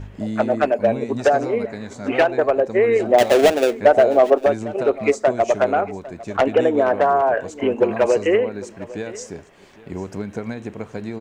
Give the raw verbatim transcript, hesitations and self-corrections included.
И мы несказанно, конечно, рады этому результату. Результат настойчивой работы, терпеливой работы, поскольку нам создавались препятствия. И вот в интернете проходил